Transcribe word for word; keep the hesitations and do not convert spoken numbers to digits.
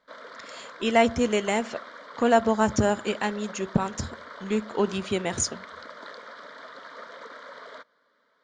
Il a été l'élève, collaborateur et ami du peintre Luc-Olivier Mersaux.